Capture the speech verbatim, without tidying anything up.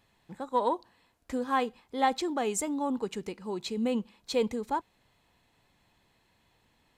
khắc gỗ. Thứ hai là trưng bày danh ngôn của Chủ tịch Hồ Chí Minh trên thư pháp